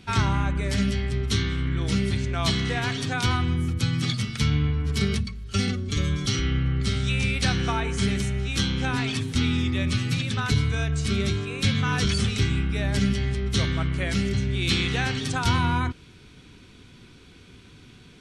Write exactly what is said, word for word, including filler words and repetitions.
Lohnt sich noch der Kampf? Jeder weiß, es gibt keinen Frieden, niemand wird hier jemals siegen, doch man kämpft jeden Tag.